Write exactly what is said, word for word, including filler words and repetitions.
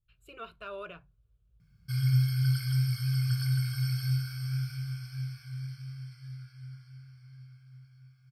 sino hasta ahora.